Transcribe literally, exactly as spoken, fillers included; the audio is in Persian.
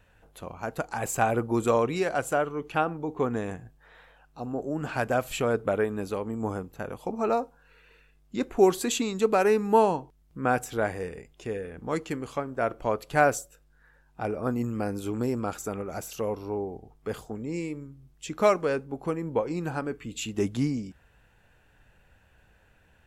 تا حتی اثرگذاری اثر رو کم بکنه، اما اون هدف شاید برای نظامی مهمتره. خب حالا یه پرسشی اینجا برای ما مطرحه که ما که میخوایم در پادکست الان این منظومه مخزن الاسرار رو بخونیم، چی کار باید بکنیم با این همه پیچیدگی؟